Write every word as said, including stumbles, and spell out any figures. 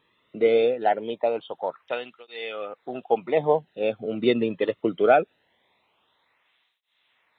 de la Ermita del Socorro. Está dentro de un complejo, es un bien de interés cultural